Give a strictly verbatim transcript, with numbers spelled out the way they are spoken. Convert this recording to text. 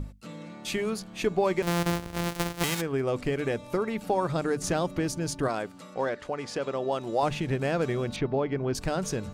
Choose Sheboygan. Conveniently located at thirty-four hundred South Business Drive or at twenty-seven oh one Washington Avenue in Sheboygan, Wisconsin.